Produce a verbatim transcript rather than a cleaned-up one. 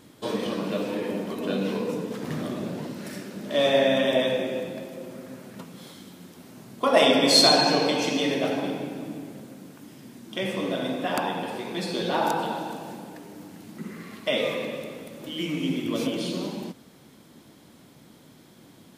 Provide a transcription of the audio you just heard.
Sono già un concetto. Eh, qual è il messaggio che ci viene da qui? Che è fondamentale, perché questo è l'arte. È l'individualismo